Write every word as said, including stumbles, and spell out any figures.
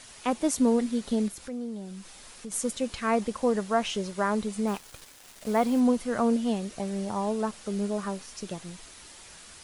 At this moment he came springing in. His sister tied the cord of rushes round his neck, and led him with her own hand, and they all left the little house together.